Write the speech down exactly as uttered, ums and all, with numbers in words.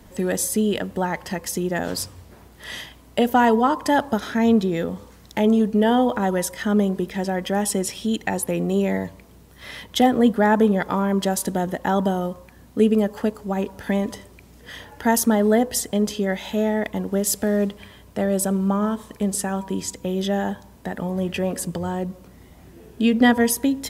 through a sea of black tuxedos. If I walked up behind you, and you'd know I was coming because our dresses heat as they near, gently grabbing your arm just above the elbow, leaving a quick white print, press my lips into your hair and whispered, there is a moth in Southeast Asia that only drinks blood. You'd never speak